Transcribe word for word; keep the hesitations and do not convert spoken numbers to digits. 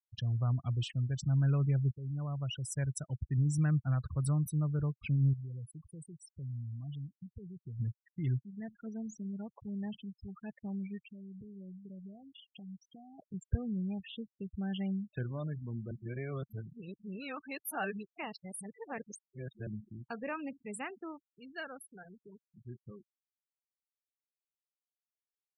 Życzę Wam, aby świąteczna melodia wypełniała Wasze serca optymizmem, a nadchodzący nowy rok przyniesie wiele sukcesów, spełnienia marzeń i pozytywnych chwil. W nadchodzącym roku naszym słuchaczom życzę dużo zdrowia, szczęścia i spełnienia wszystkich marzeń. Czerwonych bombardiorów, ogromnych prezentów i zarosnących.